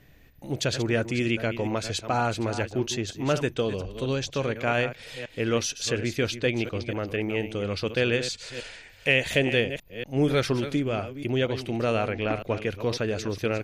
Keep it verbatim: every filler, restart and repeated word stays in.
mucha seguridad hídrica, con más spas, más jacuzzis, más de todo. Todo esto recae en los servicios técnicos de mantenimiento de los hoteles. Eh, gente muy resolutiva y muy acostumbrada a arreglar cualquier cosa y a solucionar